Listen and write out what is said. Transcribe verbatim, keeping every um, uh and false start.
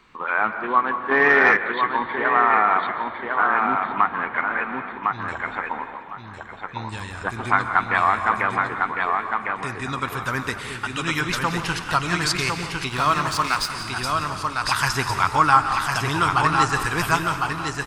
Antiguamente se confiaba, se confiaba mucho más en el canal, mucho más en el Cansafón. Ya, ya, te entiendo. Han cambiado, han cambiado, han cambiado, han cambiado. Te entiendo perfectamente. Antonio, yo he visto muchos camiones que, que llevaban a lo mejor las, que llevaban a lo mejor las cajas de Coca-Cola, también los barriles de cerveza, los barriles de